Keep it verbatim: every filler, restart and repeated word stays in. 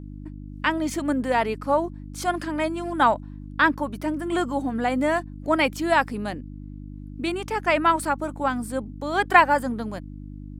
आंनि सोमोन्दोआरिखौ थिसनखांनायनि उनाव आंखौ बिथांजों लोगो हमलायनो गनायथि होआखैमोन, बेनि थाखाय मावसाफोरखौ आं जोबोद रागा जोंदोंमोन!